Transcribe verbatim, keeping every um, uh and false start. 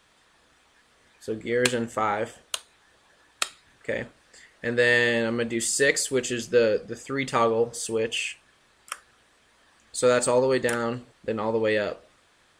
So gears in five. Okay. And then I'm going to do six, which is the, the three toggle switch. So that's all the way down, then all the way up.